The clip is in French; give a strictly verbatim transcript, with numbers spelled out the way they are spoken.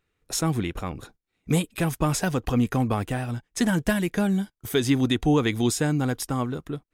sans vous les prendre. Mais quand vous pensez à votre premier compte bancaire, tu sais, dans le temps à l'école, là, vous faisiez vos dépôts avec vos scènes dans la petite enveloppe, là.